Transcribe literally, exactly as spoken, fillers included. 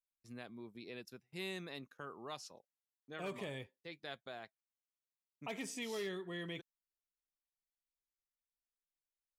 in that movie, and it's with him and Kurt Russell. Never okay, mind. Take that back. I can see where you're where you're making.